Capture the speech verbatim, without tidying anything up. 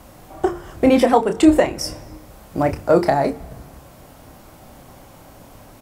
We need your help with two things. I'm like, okay.